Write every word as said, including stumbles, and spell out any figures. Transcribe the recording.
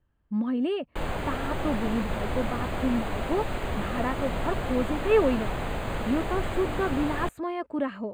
मैले तातो भुइँ भएको बाथरुम भएको भाडाको घर खोजेकै होइन। यो त शुद्ध विलासमय कुरा हो!